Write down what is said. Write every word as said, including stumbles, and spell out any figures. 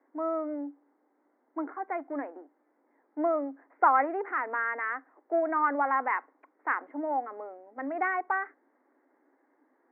มึงมึงเข้าใจกูหน่อยดิมึงสองอาทิตย์ที่ผ่านมานะกูนอนวันละแบบสามชั่วโมงอะมึงมันไม่ได้ปะ